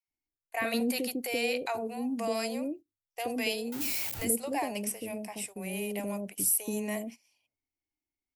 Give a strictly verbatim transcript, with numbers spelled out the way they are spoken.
Pra mim tem que ter algum banho também nesse lugar, né? Que seja uma cachoeira, uma piscina.